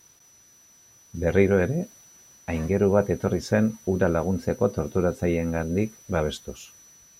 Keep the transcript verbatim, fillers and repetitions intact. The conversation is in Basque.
Berriro ere, aingeru bat etorri zen hura laguntzeko torturatzaileengandik babestuz.